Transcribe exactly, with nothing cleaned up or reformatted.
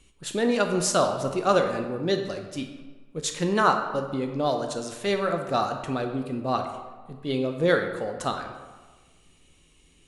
which many of themselves at the other end were mid-leg deep, which cannot but be acknowledged as a favor of God to my weakened body, it being a very cold time.